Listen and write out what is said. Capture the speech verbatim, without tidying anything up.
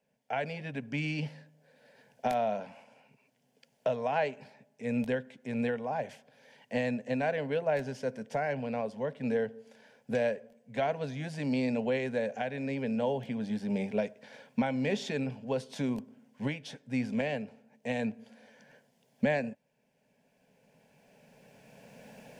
I needed to be uh, a light in their in their life. And and I didn't realize this at the time when I was working there, that God was using me in a way that I didn't even know he was using me. Like, my mission was to reach these men. And man,